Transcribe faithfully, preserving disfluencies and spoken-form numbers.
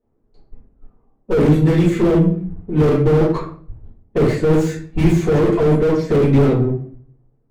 Originally from Lubbock, Texas, he fought out of San Diego.